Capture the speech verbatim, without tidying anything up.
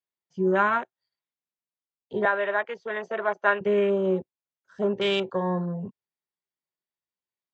ciudad y la verdad que suelen ser bastante gente con